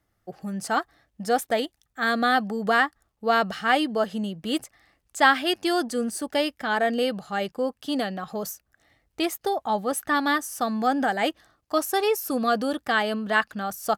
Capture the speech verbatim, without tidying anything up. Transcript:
हुन्छ, जस्तै, आमाबुबा वा भाइबहिनीबिच, चाहे त्यो जुनसुकै कारणले भएको किन नहोस्, त्यस्तो अवस्थामा सम्बन्धलाई कसरी सुमधुर कायम राख्न सकिन्छ?